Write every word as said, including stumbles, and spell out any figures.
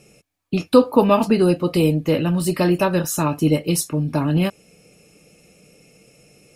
Il tocco morbido e potente, la musicalità versatile e spontanea